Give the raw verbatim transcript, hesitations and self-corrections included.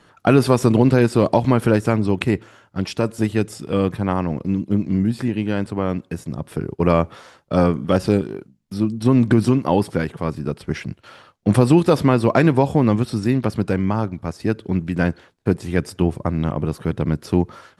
Alles, was dann drunter ist, so auch mal vielleicht sagen, so, okay, anstatt sich jetzt, äh, keine Ahnung, ein, ein Müsli-Riegel einzubauen, ess einen Apfel. Oder, äh, weißt du, so, so einen gesunden Ausgleich quasi dazwischen. Und versuch das mal so eine Woche und dann wirst du sehen, was mit deinem Magen passiert und wie dein, hört sich jetzt doof an, ne, aber das gehört damit zu,